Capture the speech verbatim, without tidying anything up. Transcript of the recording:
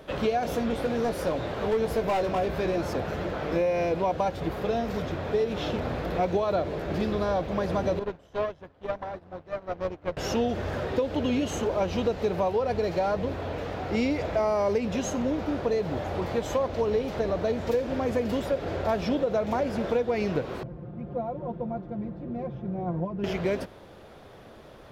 que é essa industrialização. Então, hoje você vale uma referência é, no abate de frango, de peixe, agora vindo na, com uma esmagadora de soja, que é a mais moderna da América do Sul. Então tudo isso ajuda a ter valor agregado e, além disso, muito emprego, porque só a colheita ela dá emprego, mas a indústria ajuda a dar mais emprego ainda. E claro, automaticamente mexe na roda gigante